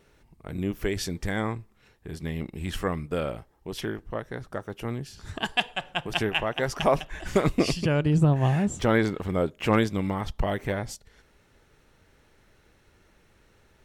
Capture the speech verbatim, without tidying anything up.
a new face in town. His name, he's from the, what's your podcast? Cacachones? What's your podcast called? Chonies No Mas. Chonies, from the Chonies No Mas podcast.